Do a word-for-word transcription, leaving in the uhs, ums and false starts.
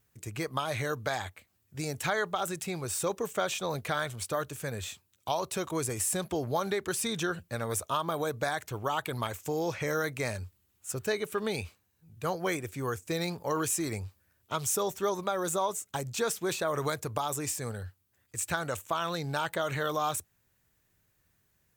to get my hair back. The entire Bosley team was so professional and kind from start to finish. All it took was a simple one-day procedure, and I was on my way back to rocking my full hair again. So take it from me. Don't wait if you are thinning or receding. I'm so thrilled with my results, I just wish I would have went to Bosley sooner. It's time to finally knock out hair loss